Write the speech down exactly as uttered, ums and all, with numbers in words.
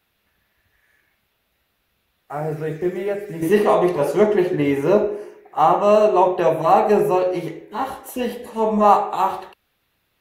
Also ich bin mir jetzt nicht sicher, ob ich das wirklich lese, aber laut der Waage soll ich achtzig Komma acht